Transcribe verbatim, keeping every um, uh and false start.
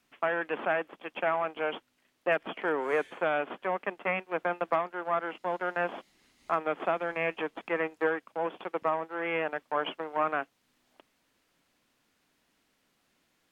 fire decides to challenge us, that's true. It's uh, still contained within the Boundary Waters Wilderness. On the southern edge, it's getting very close to the boundary, and of course we want to